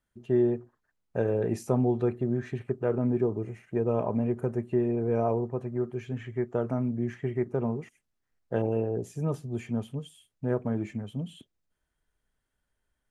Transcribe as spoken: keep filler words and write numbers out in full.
ki e, İstanbul'daki büyük şirketlerden biri olur ya da Amerika'daki veya Avrupa'daki yurt dışı şirketlerden büyük şirketler olur. E, siz nasıl düşünüyorsunuz? Ne yapmayı düşünüyorsunuz?